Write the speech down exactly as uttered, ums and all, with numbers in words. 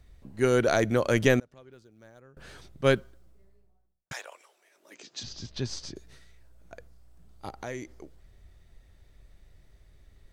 good. I know, again, that probably doesn't matter, but I don't know, man. Like, it's just, it's just, I, I